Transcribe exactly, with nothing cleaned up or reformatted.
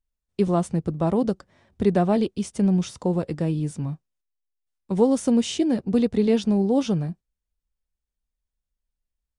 и властный подбородок придавали истинно мужского эгоизма. Волосы мужчины были прилежно уложены,